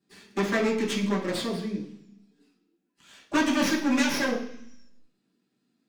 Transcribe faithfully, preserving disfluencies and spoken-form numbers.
Eu falei que eu te encontrar sozinho. Quando você começa